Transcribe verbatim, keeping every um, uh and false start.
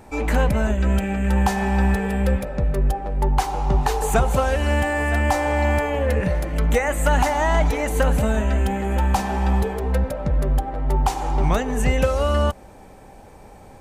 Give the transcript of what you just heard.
खबर सफर कैसा है ये सफर मंजिलों